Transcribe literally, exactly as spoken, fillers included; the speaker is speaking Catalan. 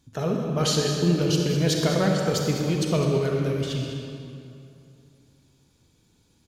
Tal va ser un dels primers càrrecs destituïts pel govern de Vichy.